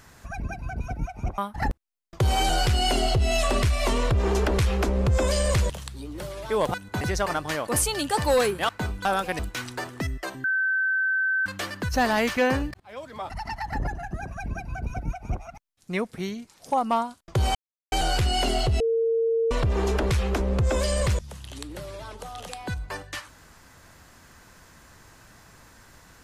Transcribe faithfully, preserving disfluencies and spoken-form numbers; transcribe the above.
给我你介绍个男朋友。我信你个鬼！你要拍完给你。再来一根。哎呦我的妈！牛皮换吗？